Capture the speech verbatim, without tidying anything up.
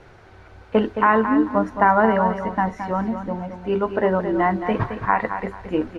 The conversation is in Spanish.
El álbum constaba de once canciones de un estilo predominantemente hardstyle.